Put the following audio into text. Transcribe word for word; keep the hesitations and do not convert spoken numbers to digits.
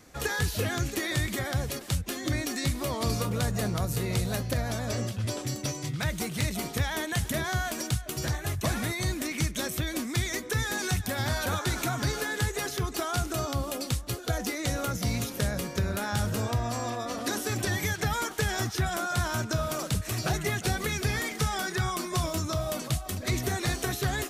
Tessen téged, mindig boldog legyen az életed. Megígérjük te neked, hogy mindig itt leszünk mi te neked. Csabika, minden egyes utadon legyél az Istentől áldott. Köszön téged a te családod, legyél te mindig nagyon boldog. Isten értesen